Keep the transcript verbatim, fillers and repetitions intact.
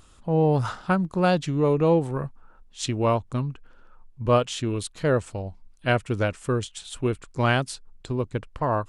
"Oh, I'm glad you rode over," she welcomed, but she was careful, after that first swift glance, to look at Park